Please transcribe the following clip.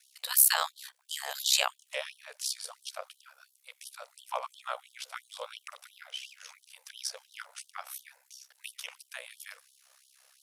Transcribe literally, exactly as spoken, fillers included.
situação na região. É a decisão que está tomada. É, portanto, nível a minha linha está em zona empresariais e junto entre isso a União está adiante naquilo que tem a ver